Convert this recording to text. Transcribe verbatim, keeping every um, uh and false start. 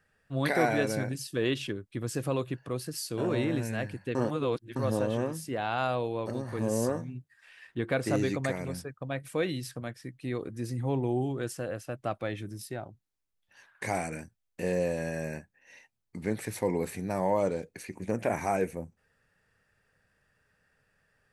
muito ouvir assim o Cara, desfecho, que você falou que processou eles, né? Que ah, teve ah, uma ou outra de processo aham, judicial ou alguma coisa aham, assim. E eu quero saber teve, como é que cara. você, como é que foi isso, como é que, se- que desenrolou essa, essa etapa aí judicial. Cara, é... vendo o que você falou, assim, na hora, eu fiquei com tanta raiva.